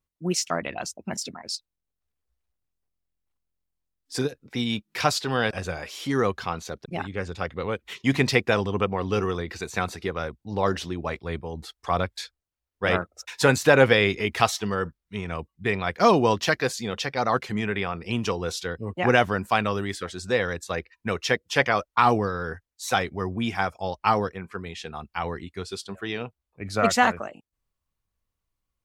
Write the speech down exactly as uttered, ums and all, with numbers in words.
we started as the customers. So that the customer as a hero concept that yeah. you guys are talking about, what you can take that a little bit more literally because it sounds like you have a largely white labeled product, right? Sure. So instead of a a customer, you know, being like, oh, well, check us, you know, check out our community on AngelList or yeah. whatever and find all the resources there. It's like, no, check check out our site where we have all our information on our ecosystem for you. Exactly. Exactly.